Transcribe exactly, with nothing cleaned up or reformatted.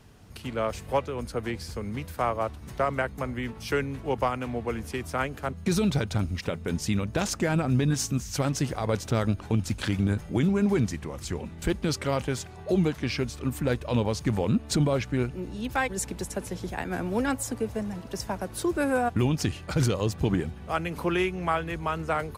Kieler Sprotte unterwegs, so ein Mietfahrrad. Da merkt man, wie schön urbane Mobilität sein kann. Gesundheit tanken statt Benzin und das gerne an mindestens zwanzig Arbeitstagen und Sie kriegen eine Win-Win-Win-Situation. Fitness gratis, umweltgeschützt und vielleicht auch noch was gewonnen. Zum Beispiel ein E-Bike, das gibt es tatsächlich einmal im Monat zu gewinnen. Dann gibt es Fahrradzubehör. Lohnt sich, also ausprobieren. An den Kollegen mal nebenan sagen,